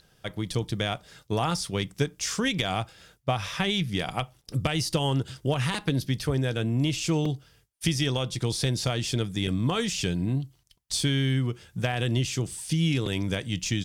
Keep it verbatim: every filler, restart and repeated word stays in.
like we talked about last week, that trigger behavior based on what happens between that initial physiological sensation of the emotion to that initial feeling that you choose